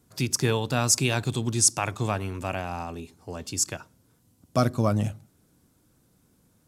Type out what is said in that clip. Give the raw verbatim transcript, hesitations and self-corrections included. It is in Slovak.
Praktické otázky, ako to bude s parkovaním v areáli letiska. Parkovanie.